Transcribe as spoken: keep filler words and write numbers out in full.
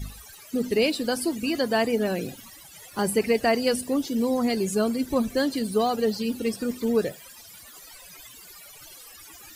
no trecho da subida da Ariranha. As secretarias continuam realizando importantes obras de infraestrutura.